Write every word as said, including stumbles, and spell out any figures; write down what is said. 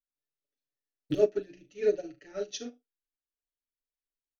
Dopo il ritiro dal calcio